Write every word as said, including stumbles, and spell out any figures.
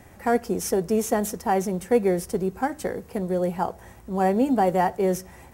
car keys. So desensitizing triggers to departure can really help. And what I mean by that is